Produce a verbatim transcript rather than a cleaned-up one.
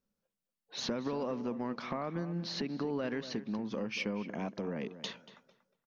Several of the more common single-letter signals are shown at the right.